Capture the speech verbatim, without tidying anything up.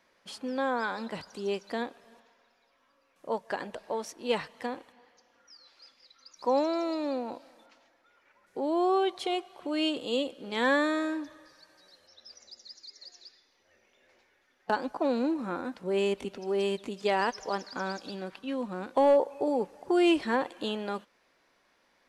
Xna ngatieca o cant os yaca con uche qui na tan con ha tueti tueti yat wan a inok yu ha o u qui ha inok